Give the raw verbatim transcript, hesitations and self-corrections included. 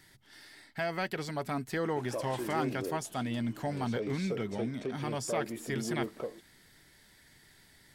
Här verkar det som att han teologiskt har förankrat fastan i en kommande undergång. Han har sagt till sina...